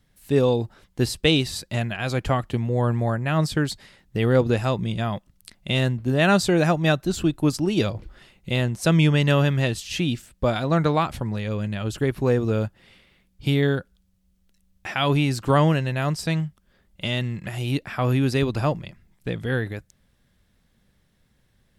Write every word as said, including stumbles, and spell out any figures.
fill the space. And as I talked to more and more announcers, they were able to help me out. And the announcer that helped me out this week was Leo. And some of you may know him as Chief, but I learned a lot from Leo, and I was grateful able to hear how he's grown in announcing and he, how he was able to help me. They're very good.